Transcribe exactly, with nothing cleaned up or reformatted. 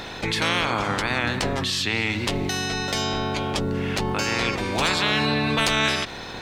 torrent sea, but it wasn't my